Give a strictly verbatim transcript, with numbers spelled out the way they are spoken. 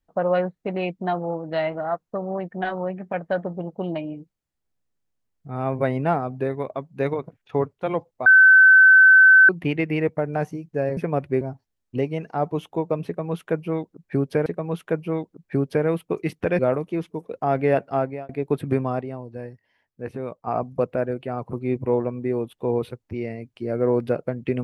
परवरिश के लिए इतना वो हो जाएगा। अब तो वो इतना वो है कि पढ़ता तो बिल्कुल नहीं है। हाँ वही ना। अब देखो, अब देखो, छोड़ चलो, धीरे धीरे पढ़ना सीख जाएगा, उसे मत भेगा। लेकिन आप उसको कम से कम उसका जो फ्यूचर से कम उसका जो फ्यूचर है उसको इस तरह गाड़ो कि उसको आगे आगे आगे कुछ बीमारियां हो जाए। जैसे आप बता रहे हो कि आंखों की प्रॉब्लम भी उसको हो सकती है, कि अगर वो कंटिन्यू